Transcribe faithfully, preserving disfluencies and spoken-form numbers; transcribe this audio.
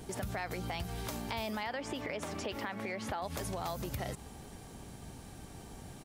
use them for everything. And my other secret is to take time for yourself as well, because